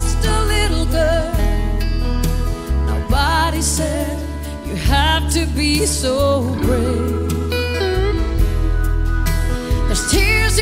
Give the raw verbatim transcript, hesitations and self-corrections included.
Just a little girl. Nobody said you have to be so brave. There's tears